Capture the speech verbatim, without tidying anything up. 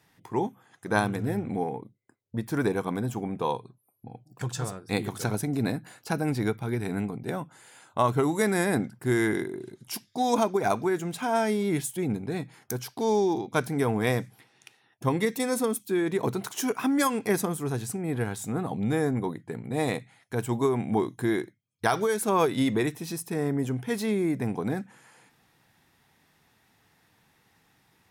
프로 그 다음에는 뭐 밑으로 내려가면은 조금 더 뭐 격차가 예, 격차가 생기는 차등 지급하게 되는 건데요. 어, 결국에는 그 축구하고 야구의 좀 차이일 수도 있는데 그러니까 축구 같은 경우에 경기에 뛰는 선수들이 어떤 특출 한 명의 선수로 사실 승리를 할 수는 없는 거기 때문에 그러니까 조금 뭐 그 야구에서 이 메리트 시스템이 좀 폐지된 거는